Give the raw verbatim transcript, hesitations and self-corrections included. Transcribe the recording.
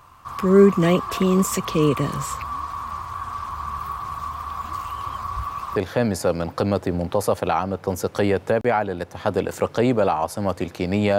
Brood nineteen cicadas. الخامسة من قمة منتصف العام التنسيقية التابعة للاتحاد الإفريقي بالعاصمة الكينية